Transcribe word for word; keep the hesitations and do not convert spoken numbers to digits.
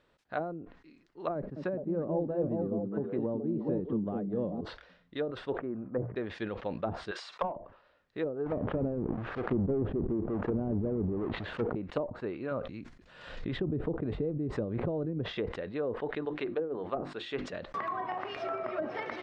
And like I said, you know, all their videos are fucking well researched, unlike yours. You're just fucking making everything up on Bastard's spot. You know, they're not trying to fucking bullshit people into an ideology which is fucking toxic. You know, you, you should be fucking ashamed of yourself. You're calling him a shithead. Yo, fucking look at Mirror, love, that's a shithead.